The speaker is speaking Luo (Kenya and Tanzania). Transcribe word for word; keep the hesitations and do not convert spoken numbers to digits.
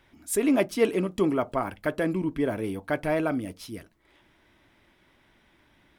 Siling achiel en otonglo apar kata nduru piero ariyo kata hela mia achiel.